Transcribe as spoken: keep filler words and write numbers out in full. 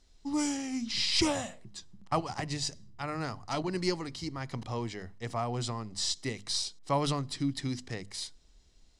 Ray shit. I, I just, I don't know. I wouldn't be able to keep my composure if I was on sticks, if I was on two toothpicks.